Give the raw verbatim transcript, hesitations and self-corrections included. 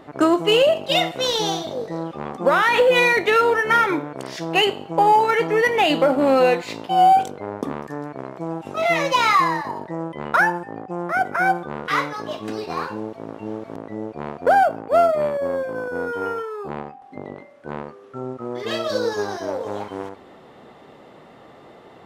Goofy? Goofy! Right here, dude, and I'm skateboarding through the neighborhood. Pluto! Up, up, up. I'll go get Pluto. Woo, woo!